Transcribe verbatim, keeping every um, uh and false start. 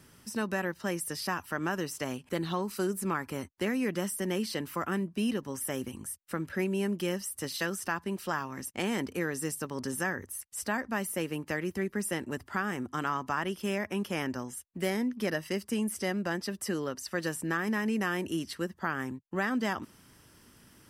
There's no better place to shop for Mother's Day than Whole Foods Market. They're your destination for unbeatable savings. From premium gifts to show-stopping flowers and irresistible desserts. Start by saving thirty-three percent with Prime on all body care and candles. Then get a fifteen-stem bunch of tulips for just nine ninety-nine each with Prime. Round out